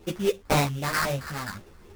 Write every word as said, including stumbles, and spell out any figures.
ที่พี่แอนได้ค่ะ